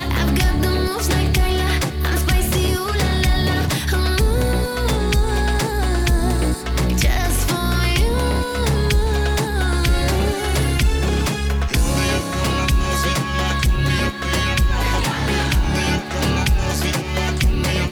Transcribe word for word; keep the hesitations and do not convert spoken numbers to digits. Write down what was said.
I've got the moves like Kyla. I'm spicy, ooh la la la. Ooh, just for you.